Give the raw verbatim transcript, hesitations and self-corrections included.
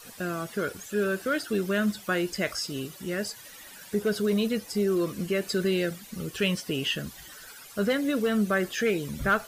uh, first we went by taxi, yes, because we needed to get to the train station. Then we went by train. That